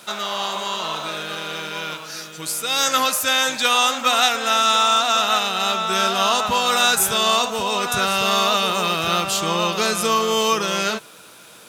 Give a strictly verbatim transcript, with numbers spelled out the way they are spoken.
حسین حسین جان بر لب، دلا پر از تاب و تب، شوق ظهور